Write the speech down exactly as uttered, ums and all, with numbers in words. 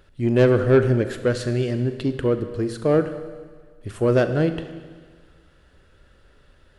You never heard him express any enmity toward the police guard before that night?